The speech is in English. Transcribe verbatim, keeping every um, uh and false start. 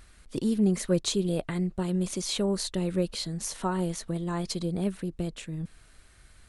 The evenings were chilly, and by Missus Shaw's directions fires were lighted in every bedroom.